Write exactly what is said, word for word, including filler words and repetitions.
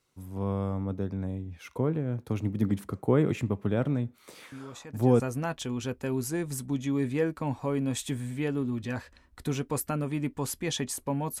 в mодельnej szkole, тоже не будем говорить в какой, очень популярnej. Miłosierdzie вот. Zaznaczył, że te łzy wzbudziły wielką hojność w wielu ludziach, którzy postanowili pospieszyć z pomocą